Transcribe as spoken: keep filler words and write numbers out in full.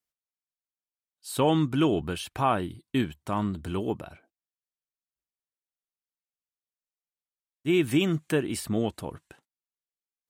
Som blåbärspaj utan blåbär. Det är vinter i Småtorp.